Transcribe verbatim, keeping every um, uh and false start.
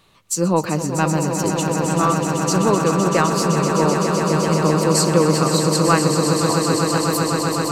之后开始慢慢的解决，那之后的目标是能够每天都做十六个小时之外的工作。